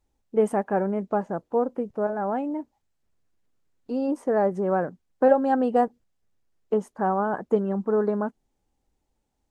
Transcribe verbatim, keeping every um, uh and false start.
Le sacaron el pasaporte y toda la vaina y se la llevaron. Pero mi amiga estaba, tenía un problema